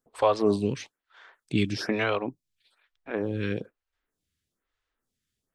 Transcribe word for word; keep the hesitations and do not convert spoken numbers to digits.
fazla zor diye düşünüyorum. Ee,